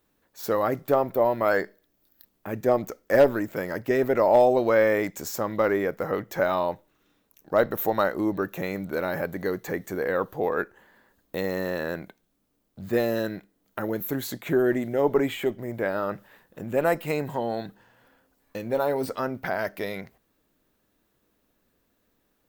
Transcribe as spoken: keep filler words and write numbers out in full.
So I dumped all my, I dumped everything. I gave it all away to somebody at the hotel right before my Uber came that I had to go take to the airport. And then I went through security. Nobody shook me down. And then I came home, and then I was unpacking.